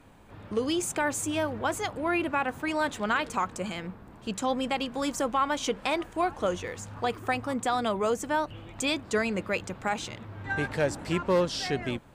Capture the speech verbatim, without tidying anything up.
Luis Garcia wasn't worried about a free lunch when I talked to him. He told me that he believes Obama should end foreclosures, like Franklin Delano Roosevelt did during the Great Depression. Because people should be